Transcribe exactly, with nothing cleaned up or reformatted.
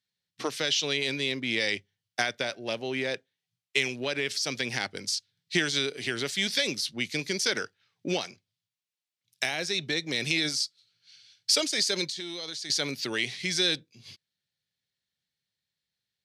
professionally in the N B A at that level yet. And what if something happens? Here's a here's a few things we can consider. One, as a big man, he is, some say seven two, others say seven three. He's a